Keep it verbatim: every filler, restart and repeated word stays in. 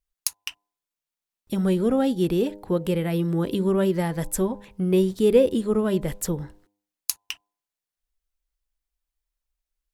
ĩmwe igũrũ wa igĩrĩ kuongerera ĩmwe igũrũ wa ithathatũ nĩ igĩrĩ igũrũ wa ithatũ.